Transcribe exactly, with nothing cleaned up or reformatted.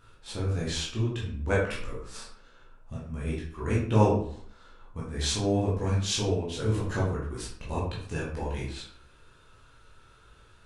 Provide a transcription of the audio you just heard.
So they stood and wept both, and made great dole when they saw the bright swords overcovered with blood of their bodies.